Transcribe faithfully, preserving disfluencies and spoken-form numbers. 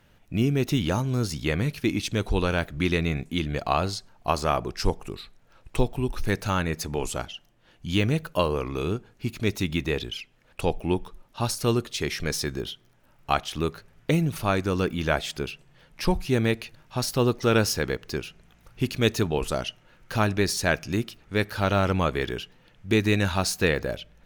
Nimeti yalnız yemek ve içmek olarak bilenin ilmi az, azabı çoktur. Tokluk fetaneti bozar. Yemek ağırlığı hikmeti giderir. Tokluk hastalık çeşmesidir. Açlık en faydalı ilaçtır. Çok yemek hastalıklara sebeptir. Hikmeti bozar. Kalbe sertlik ve kararma verir. Bedeni hasta eder.